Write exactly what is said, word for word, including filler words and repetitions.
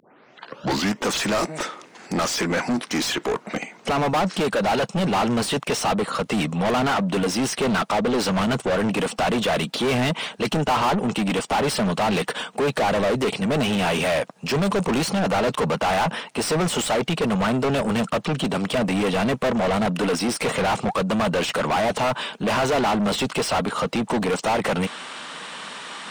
मज़ीद तफसीलात नासिर महमूद की इस रिपोर्ट में। इस्लामाबाद की एक अदालत ने लाल मस्जिद के साबिक खतीब मौलाना अब्दुल अजीज के नाकाबिल जमानत वारंट गिरफ्तारी जारी किए हैं, लेकिन ताहाल उनकी गिरफ्तारी से मुतालिक कोई कार्रवाई देखने में नहीं आई है। जुमे को पुलिस ने अदालत को बताया कि सिविल सोसाइटी के नुमाइंदों ने उन्हें कत्ल की धमकियां दिए जाने पर मौलाना अब्दुल अजीज के खिलाफ मुकदमा दर्ज करवाया था, लिहाजा लाल मस्जिद के साबिक खतीब को गिरफ्तार करने